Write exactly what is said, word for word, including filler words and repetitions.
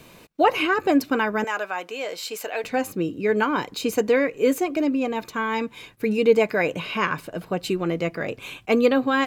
What happens when I run out of ideas? She said, oh, trust me, you're not. She said, there isn't going to be enough time for you to decorate half of what you want to decorate. And you know what?